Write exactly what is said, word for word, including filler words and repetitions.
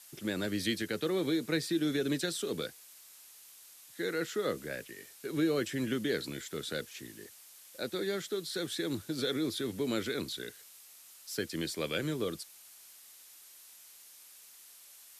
о визите которого вы просили уведомить особо. Хорошо, Гарри. Вы очень любезны, что сообщили. А то я что-то совсем зарылся в бумаженцах. С этими словами лорд